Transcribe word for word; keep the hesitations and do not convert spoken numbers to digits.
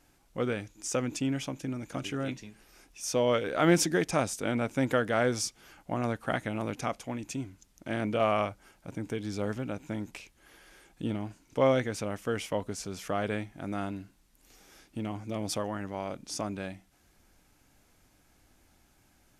what are they, seventeen or something in the country, right? eighteen. So, I mean, it's a great test, and I think our guys want another crack at another top twenty team. And uh, I think they deserve it. I think, you know, but like I said, our first focus is Friday, and then, you know, then we'll start worrying about Sunday.